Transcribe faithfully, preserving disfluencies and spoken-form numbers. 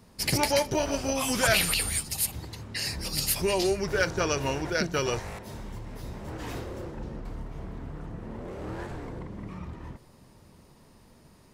Bro, bro, bro, bro, bro, we moeten echt... Bro, we moeten echt challenge, man. We moeten echt challenge.